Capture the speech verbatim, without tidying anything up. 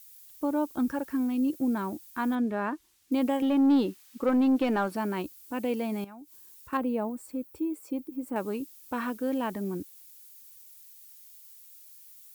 परब ओंखारखांनायनि उनाव, आनन्दआ नेदारलेन्डनि ग्र'निंगेनआव जानाय बादायलायनायाव फारिआव सेथि सीड हिसाबै बाहागो लादोंमोन।